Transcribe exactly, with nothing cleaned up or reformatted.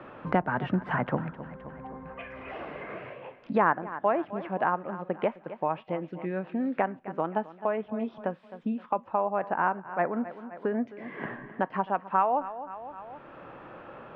der Badischen Zeitung. Ja, dann freue ich mich, heute Abend unsere Gäste vorstellen zu dürfen. Ganz besonders freue ich mich, dass Sie, Frau Pau, heute Abend bei uns sind. Natascha Pau